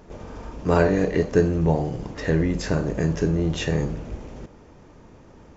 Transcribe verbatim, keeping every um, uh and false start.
Marie Ethel Bong Terry Tan and Anthony Chen